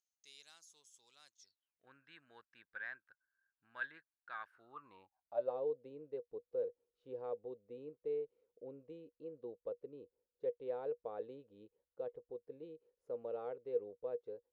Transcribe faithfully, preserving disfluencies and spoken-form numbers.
तेरह सौ सोलह च उं'दी मौती परैंत्त मलिक काफूर ने अलाउद्दीन दे पुत्तर शिहाबुद्दीन ते उं'दी हिंदू पत्नी झट्यपाली गी कठपुतली सम्राट दे रूपा च